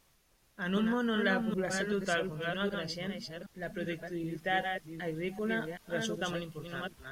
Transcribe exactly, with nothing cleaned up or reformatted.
En un món on la població total continua creixent, la productivitat agrícola resulta molt important.